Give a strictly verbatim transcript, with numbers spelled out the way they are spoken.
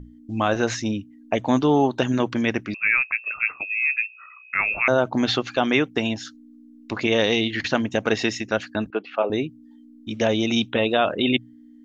Mas assim, aí quando terminou o primeiro episódio, ela começou a ficar meio tenso. Porque é justamente apareceu esse traficante que eu te falei. E daí ele pega. Ele